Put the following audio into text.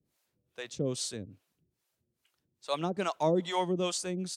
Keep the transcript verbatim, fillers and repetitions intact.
They chose sin. So I'm not going to argue over those things.